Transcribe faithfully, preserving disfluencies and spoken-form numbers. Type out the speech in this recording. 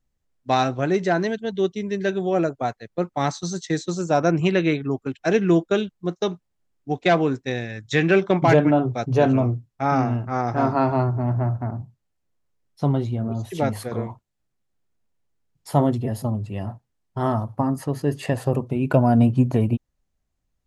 बा- भले ही जाने में तुम्हें दो तीन दिन लगे वो अलग बात है, पर पाँच सौ से छह सौ से ज्यादा नहीं लगे एक लोकल। अरे लोकल मतलब वो क्या बोलते हैं, जनरल कंपार्टमेंट जनरल, की बात कर रहा जनरल। हूँ। हाँ हम्म। हाँ हाँ हाँ। हाँ हाँ हाँ हाँ हाँ। समझ गया मैं उसकी उस बात चीज़ कर को। रहा हूँ। समझ गया समझ गया। हाँ, पाँच सौ से छः सौ रुपये ही कमाने की देरी।